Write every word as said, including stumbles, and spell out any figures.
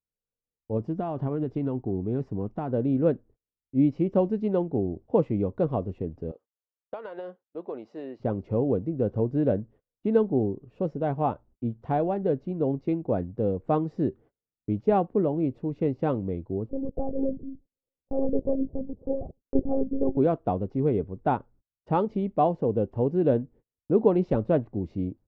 我知道台湾的金融股没有什么大的利润，与其投资金融股，或许有更好的选择。当然呢，如果你是想求稳定的投资人，金融股说实在话，以台湾的金融监管的方式，比较不容易出现像美国这么大的问题。台湾的管理算不错，对台湾金融股要倒的机会也不大。长期保守的投资人，如果你想赚股息，